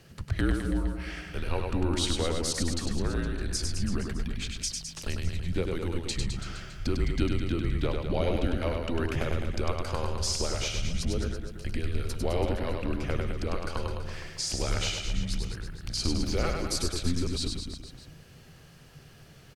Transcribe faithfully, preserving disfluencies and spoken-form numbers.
Prepare for an outdoor survival skill to learn and some new recommendations. And you can do that by going to w w w dot wilder outdoor academy dot com slash newsletter. Again, that's wilder outdoor academy dot com slash newsletter. So with that, let's start today's episode.